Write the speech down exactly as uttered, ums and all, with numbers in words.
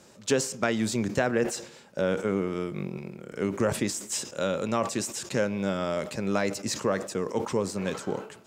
just by using a tablet, uh, a, a graphist, uh, an artist can, uh, can light his character across the network.